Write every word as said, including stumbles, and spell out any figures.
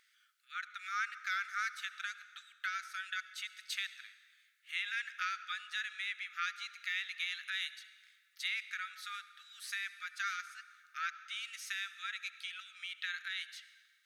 वर्तमान कान्हा क्षेत्रक दूटा संरक्षित क्षेत्र हेलन आ बंजर में विभाजित कयल गेल अछि, जे क्रमशः दू सए पचास आ तीन सए वर्ग किलोमीटर अछि।